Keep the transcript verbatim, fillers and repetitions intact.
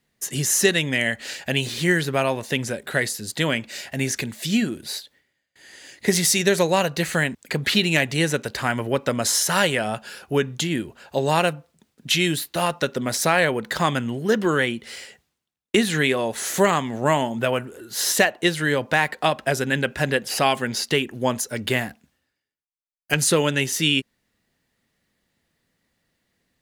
He's sitting there and he hears about all the things that Christ is doing, and he's confused. Because you see, there's a lot of different competing ideas at the time of what the Messiah would do. A lot of Jews thought that the Messiah would come and liberate Israel from Rome, that would set Israel back up as an independent sovereign state once again. And so when they see